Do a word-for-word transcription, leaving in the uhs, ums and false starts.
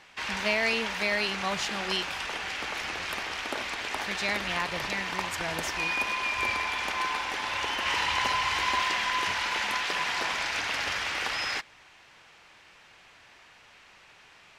Very, very emotional week for Jeremy Abbott here in Greensboro this week.